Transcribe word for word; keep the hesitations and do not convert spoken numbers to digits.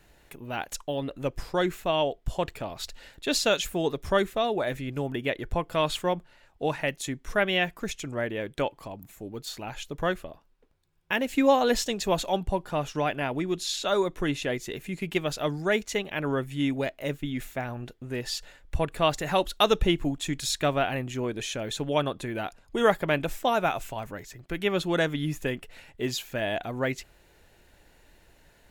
that on the Profile Podcast. Just search for The Profile wherever you normally get your podcasts from, or head to premierchristianradio.com forward slash The Profile. And if you are listening to us on podcast right now, we would so appreciate it if you could give us a rating and a review wherever you found this podcast. It helps other people to discover and enjoy the show, so why not do that? We recommend a five out of five rating, but give us whatever you think is fair, a rating.